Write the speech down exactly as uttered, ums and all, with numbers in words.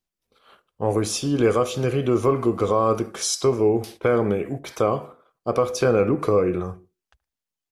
En Russie, les raffineries de Volgograd, Kstovo, Perm et Oukhta appartiennent à Loukoil.